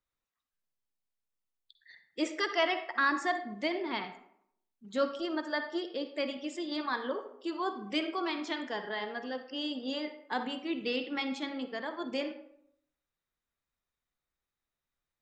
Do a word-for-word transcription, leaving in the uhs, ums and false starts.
इसका correct answer दिन है, जो कि मतलब कि एक तरीके से ये मान लो कि वो दिन को मेंशन कर रहा है, मतलब कि ये अभी की डेट मेंशन नहीं कर रहा, वो दिन।